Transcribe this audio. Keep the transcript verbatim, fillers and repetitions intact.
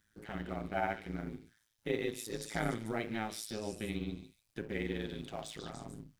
kind of gone back, and then it, it's it's kind of right now still being debated and tossed around.